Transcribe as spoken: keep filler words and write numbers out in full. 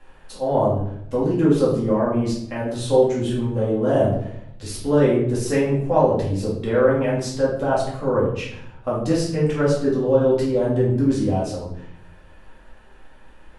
On, the leaders of the armies and the soldiers whom they led displayed the same qualities of daring and steadfast courage, of disinterested loyalty and enthusiasm,